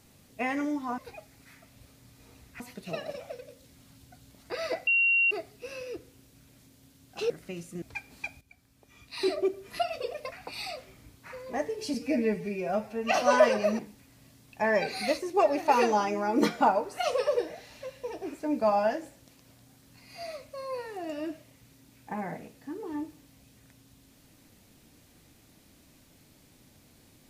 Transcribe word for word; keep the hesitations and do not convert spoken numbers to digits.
Animal hospital. Her face in. I think she's gonna be up and flying. All right, this is what we found lying around the house. Some gauze. All right, come on.